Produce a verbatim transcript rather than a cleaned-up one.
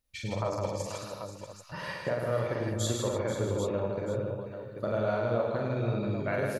مش محاسبة أصلا. تعرف أنا بحب الموسيقى وبحب الغنى وكده. فأنا أنا لو كان عرفت